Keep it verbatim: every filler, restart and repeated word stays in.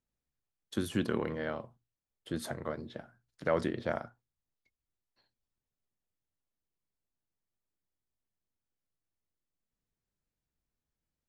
就是去德国应该要就是参观一下，了解一下。